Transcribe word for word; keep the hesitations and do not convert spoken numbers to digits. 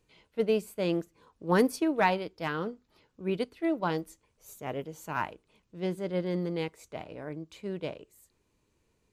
for these things. Once you write it down, read it through once, set it aside. Visit it in the next day or in two days.